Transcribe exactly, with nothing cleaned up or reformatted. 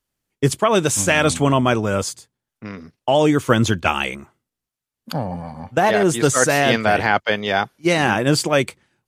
It's probably the saddest mm. one on my list. Mm. All your friends are dying. Aww. That yeah, is the sad thing. That happen, yeah. Yeah, and it's like,